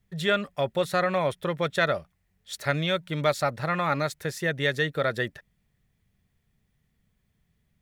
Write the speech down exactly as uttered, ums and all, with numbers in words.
କଲେଜିଅନ୍ ଅପସାରଣ ଅସ୍ତ୍ରୋପଚାର ସ୍ଥାନୀୟ କିମ୍ବା ସାଧାରଣ ଆନାସ୍ଥେସିଆ ଦିଆଯାଇ କରାଯାଇଥାଏ ।